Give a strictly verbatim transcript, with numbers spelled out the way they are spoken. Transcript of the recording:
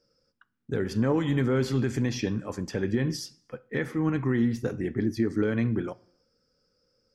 There is no universal definition of intelligence, but everyone agrees that the ability of learning belongs.